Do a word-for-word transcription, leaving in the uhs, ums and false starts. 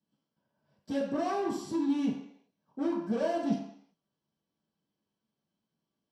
Quebrou-se-lhe o grande